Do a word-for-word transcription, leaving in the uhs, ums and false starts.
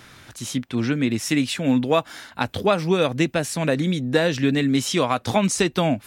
Participent au jeu, mais les sélections ont le droit à trois joueurs dépassant la limite d'âge. Lionel Messi aura trente-sept ans